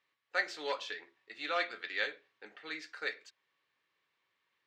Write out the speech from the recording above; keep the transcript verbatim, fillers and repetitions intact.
Thanks for watching. If you like the video, then please click